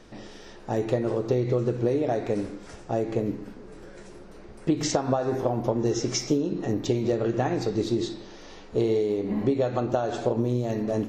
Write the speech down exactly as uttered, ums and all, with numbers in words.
I can rotate all the players. I can I can pick somebody from, from the sixteen and change every time. So this is a big advantage for me and, and